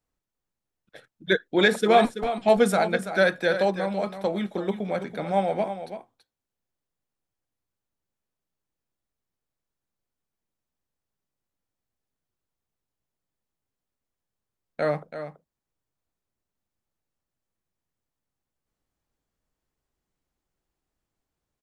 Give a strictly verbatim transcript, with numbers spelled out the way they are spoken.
ل- ولسه بقى محافظ على انك ت- ت- تقعد معاهم وقت طويل كلكم وهتتجمعوا مع بعض؟ اه اه.